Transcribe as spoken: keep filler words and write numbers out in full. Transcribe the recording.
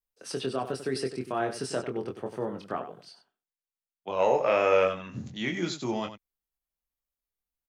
such as Office three sixty-five, susceptible to performance problems? Well, um, you used to